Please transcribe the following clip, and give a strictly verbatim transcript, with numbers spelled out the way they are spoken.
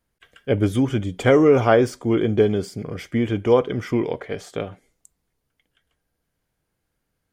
Er besuchte die Terrell High School in Denison und spielte dort im Schulorchester.